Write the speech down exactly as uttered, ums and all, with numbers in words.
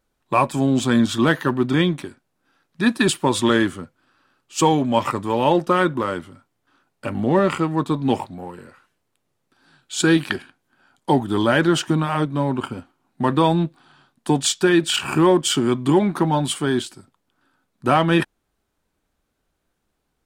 Laten we ons eens lekker bedrinken. Dit is pas leven. Zo mag het wel altijd blijven. En morgen wordt het nog mooier. Zeker, ook de leiders kunnen uitnodigen, maar dan tot steeds grootsere dronkenmansfeesten. Daarmee